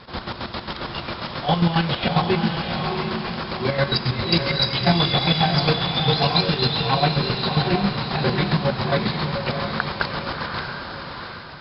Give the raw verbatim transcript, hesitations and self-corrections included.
Online shopping, where the biggest challenge I have with Amazon is buying something at a reasonable price.